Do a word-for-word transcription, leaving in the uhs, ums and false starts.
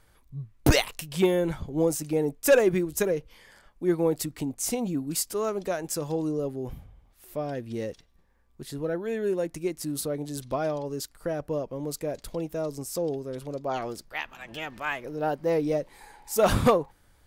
Back again, once again, and today, people, today we are going to continue. We still haven't gotten to holy level five yet, which is what I really, really like to get to, so I can just buy all this crap up. I almost got twenty thousand souls. I just want to buy all this crap, but I can't buy it because I'm not there yet. So,